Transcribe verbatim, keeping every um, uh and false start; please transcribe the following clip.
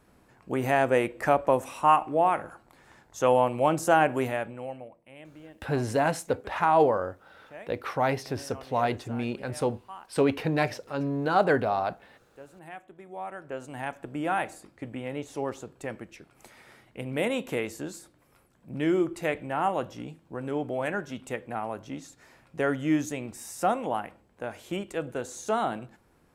We have a cup of hot water. So on one side we have normal ambient. Possess the power okay. that Christ has supplied to me. And so, so he connects another dot. Doesn't have to be water, doesn't have to be ice. It could be any source of temperature. In many cases, new technology, renewable energy technologies, they're using sunlight, the heat of the sun,